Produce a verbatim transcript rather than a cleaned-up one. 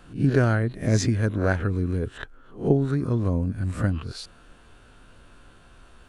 He died, as he had latterly lived, wholly alone and friendless.